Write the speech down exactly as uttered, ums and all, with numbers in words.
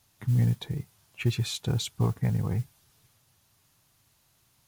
community, Chichester spoke anyway.